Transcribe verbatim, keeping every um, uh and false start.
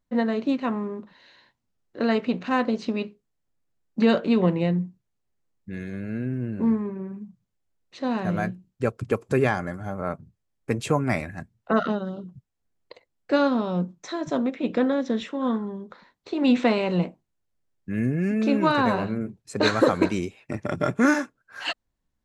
เป็นอะไรที่ทำอะไรผิดพลาดในชีวิตเยอะอยู่เหมือนกันอือืมมใช่สามารถยกยกตัวอย่างเลยไหมครับแบบเป็นช่วงไหนนะฮะเออเออก็ถ้าจำไม่ผิดก็น่าจะช่วงที่มีแฟนแหละอืมคิดว่า แสดงว่าแสดงว่าเขาไม่ดี